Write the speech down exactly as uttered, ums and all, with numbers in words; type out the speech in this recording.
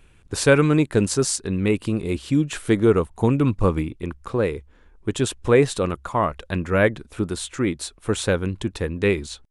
The ceremony consists in making a huge figure of Kondampavi in clay, which is placed on a cart and dragged through the streets for seven to ten days.